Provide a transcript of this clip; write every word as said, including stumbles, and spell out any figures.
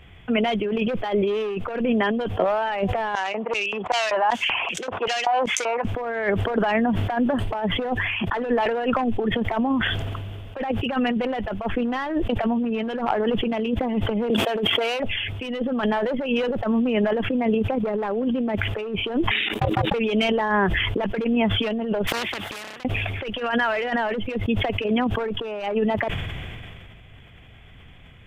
También a Yuli, que está allí coordinando toda esta entrevista, ¿verdad? Les quiero agradecer por, por darnos tanto espacio a lo largo del concurso. Estamos prácticamente en la etapa final, estamos midiendo los árboles finalistas. Este es el tercer fin de semana de seguido que estamos midiendo a los finalistas, ya es la última expedición, hasta que viene la, la premiación el doce de septiembre. Sé que van a haber ganadores y chaqueños porque hay una